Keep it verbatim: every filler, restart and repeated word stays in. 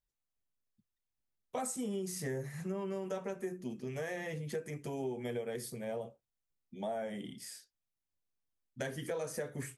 Paciência, não, não dá pra ter tudo, né? A gente já tentou melhorar isso nela, mas daqui que ela se acostuma.